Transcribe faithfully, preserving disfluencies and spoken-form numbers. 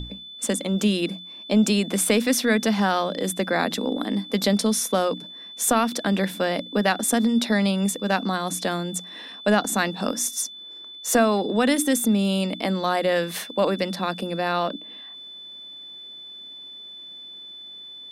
It says, indeed, indeed, the safest road to hell is the gradual one, the gentle slope, soft underfoot, without sudden turnings, without milestones, without signposts. So what does this mean in light of what we've been talking about?